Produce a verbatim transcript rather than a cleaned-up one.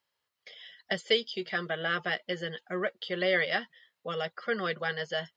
A sea cucumber larva is an auricularia, while a crinoid one is a